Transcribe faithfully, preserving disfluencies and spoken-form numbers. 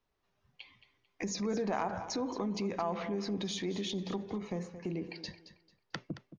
Es wurde der Abzug und die Auflösung der schwedischen Truppen festgelegt.